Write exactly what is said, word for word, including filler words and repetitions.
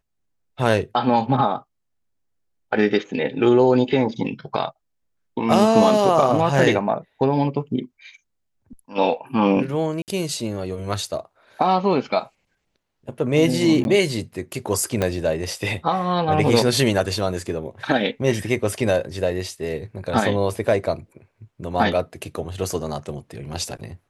はい。あの、まあ、あれですね、ルローニケンシンとか、筋肉マンとか、あああ、のあたりが、はい。まあ、子供の時の、うん。ルローニケンシンは読みました。ああ、そうですか。やっぱり明治、うん。明治って結構好きな時代でして、ああ、まあ歴史のなるほど。趣味になってしまうんですけども、はい。明治って結構好きな時代でして、なんかはい。その世界観の漫はい。画って結構面白そうだなと思って読みましたね。